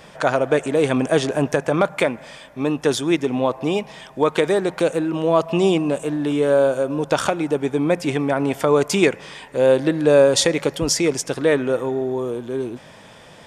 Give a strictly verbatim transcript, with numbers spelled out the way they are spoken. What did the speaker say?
كهرباء إليها من أجل أن تتمكن من تزويد المواطنين، وكذلك المواطنين اللي متخلدة بذمتهم يعني فواتير للشركة التونسية لاستغلال